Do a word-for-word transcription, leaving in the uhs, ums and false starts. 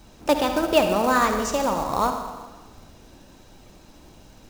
แต่แกเพิ่งเปลี่ยนเมื่อวานไม่ใช่หรอ